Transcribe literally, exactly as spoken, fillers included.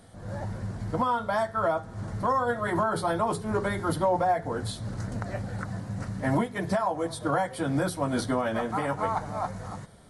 Come on, back her up. Throw her in reverse. I know Studebakers go backwards. And we can tell which direction this one is going in, can't we?